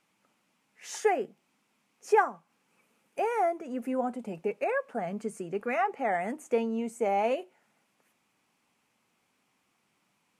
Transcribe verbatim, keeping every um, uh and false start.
睡觉. And if you want to take the airplane to see the grandparents, then you say